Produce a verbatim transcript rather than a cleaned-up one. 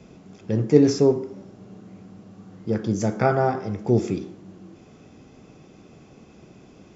Lentil Soup Yakizakana and Kulfi